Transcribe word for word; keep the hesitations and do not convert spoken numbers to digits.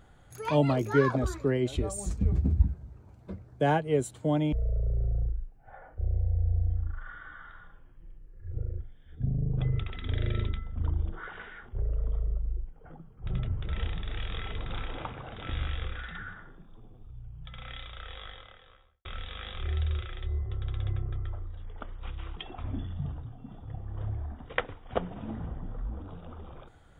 Oh my goodness gracious. That is twenty.